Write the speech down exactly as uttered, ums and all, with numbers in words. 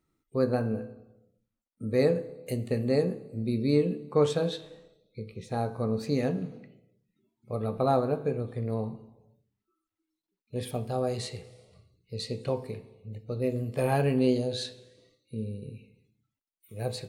puedan ver, entender, vivir cosas que quizá conocían por la palabra, pero que no les faltaba ese, ese toque de poder entrar en ellas y darse